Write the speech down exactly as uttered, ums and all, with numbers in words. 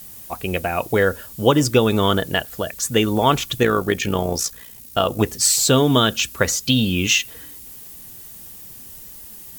talking about, where what is going on at Netflix? They launched their originals uh, with so much prestige.